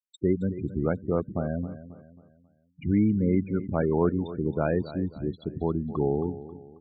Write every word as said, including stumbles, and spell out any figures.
statement to direct our plan, three major priorities for the diocese with supporting goals,